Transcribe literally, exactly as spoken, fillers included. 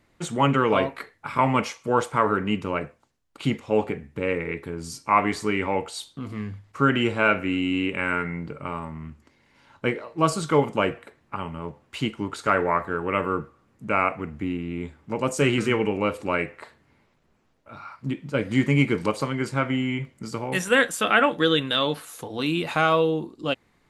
just wonder Well, like how much force power he'd need to like keep Hulk at bay because obviously Hulk's hmm pretty heavy and um like let's just go with like I don't know peak Luke Skywalker whatever that would be. Let- Let's say he's hmm able to lift like like do you think he could lift something as heavy as the Hulk? Is there, so I don't really know fully how like